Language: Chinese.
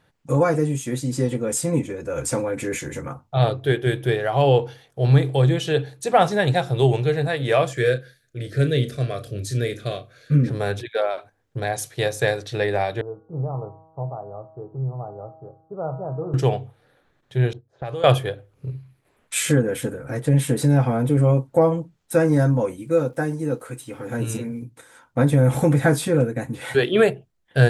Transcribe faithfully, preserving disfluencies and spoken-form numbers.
额外再去学习一些这个心理学的相关知识，是吗？啊，对对对，然后我们我就是基本上现在你看很多文科生他也要学理科那一套嘛，统计那一套，什嗯。么这个什么 S P S S 之类的啊，就是定量的方法也要学，定义方法也要学，基本上现在都是这种，就是啥都要学。嗯是的，是的，还真是。现在好像就是说，光钻研某一个单一的课题，好像已嗯。经完全混不下去了的感觉。对，因为呃，